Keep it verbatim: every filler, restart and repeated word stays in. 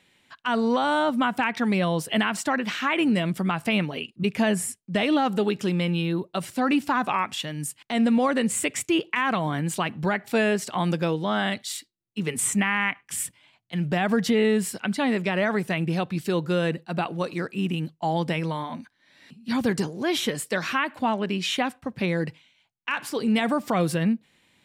I love my Factor meals, and I've started hiding them from my family because they love the weekly menu of thirty-five options and the more than sixty add-ons like breakfast, on-the-go lunch, even snacks and beverages. I'm telling you, they've got everything to help you feel good about what you're eating all day long. Y'all, they're delicious. They're high-quality, chef-prepared, absolutely never frozen.